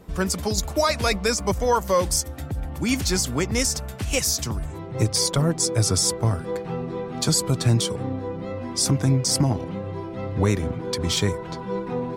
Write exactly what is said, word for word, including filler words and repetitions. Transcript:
principles quite like this before, folks. We've just witnessed history. It starts as a spark, just potential, something small, waiting to be shaped.